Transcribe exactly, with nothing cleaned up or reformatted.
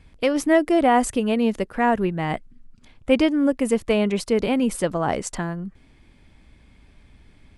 It was no good asking any of the crowd we met. They didn't look as if they understood any civilized tongue.